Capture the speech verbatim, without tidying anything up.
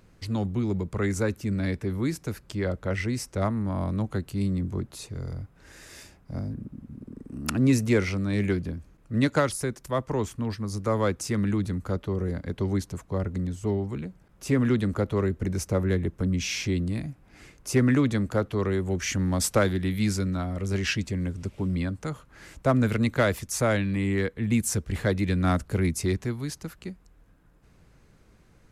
должно было бы произойти на этой выставке, окажись там, ну, какие-нибудь э, э, несдержанные люди. Мне кажется, этот вопрос нужно задавать тем людям, которые эту выставку организовывали, тем людям, которые предоставляли помещение, тем людям, которые, в общем, ставили визы на разрешительных документах. Там наверняка официальные лица приходили на открытие этой выставки.